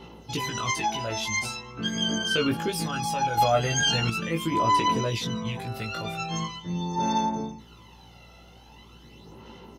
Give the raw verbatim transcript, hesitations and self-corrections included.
different articulations. So with Chris Hines solo violin, there is every articulation you can think of.